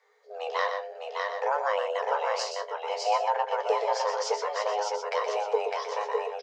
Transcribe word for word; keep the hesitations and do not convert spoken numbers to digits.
Milán, Milán, Roma y Nápoles, enviando reporteros a los semanarios Café de Café.